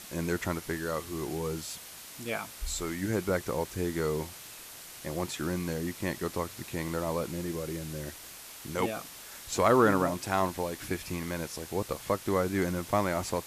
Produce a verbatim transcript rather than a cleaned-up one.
and they're trying to figure out who it was. Yeah. So you head back to Altego, and once you're in there, you can't go talk to the king. They're not letting anybody in there. Nope. Yeah. So I ran around town for like fifteen minutes, like, what the fuck do I do? And then finally I saw